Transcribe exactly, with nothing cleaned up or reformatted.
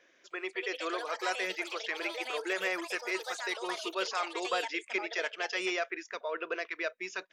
Benefit है, जो लोग हकलाते हैं, जिनको स्टैमरिंग की प्रॉब्लम है, उसे तेज पत्ते को सुबह शाम दो बार जीभ के नीचे रखना चाहिए या फिर इसका पाउडर बना के भी आप पी सकते हैं।